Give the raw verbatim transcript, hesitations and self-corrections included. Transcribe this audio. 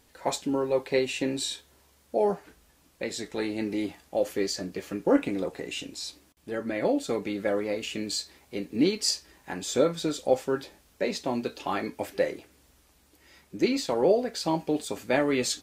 customer locations, or basically in the office and different working locations. There may also be variations in needs and services offered based on the time of day. These are all examples of various